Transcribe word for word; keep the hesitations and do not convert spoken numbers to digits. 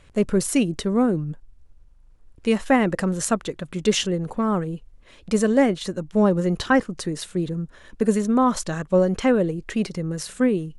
They proceed to Rome. The affair becomes a subject of judicial inquiry. It is alleged that the boy was entitled to his freedom because his master had voluntarily treated him as free.